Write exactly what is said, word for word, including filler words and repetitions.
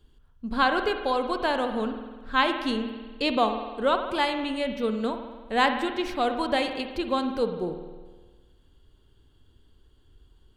ভারতে পর্বতারোহণ, হাইকিং এবং রক ক্লাইম্বিংয়ের জন্য রাজ্যটি সর্বদাই একটি গন্তব্য।